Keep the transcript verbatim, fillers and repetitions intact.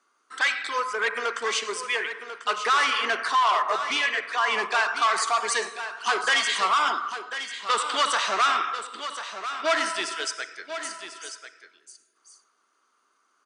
Tight clothes, the regular clothes she was wearing. A guy in a car, a bearded guy in a car stops and says, that is haram. Those clothes are haram. What is disrespected? What is disrespected?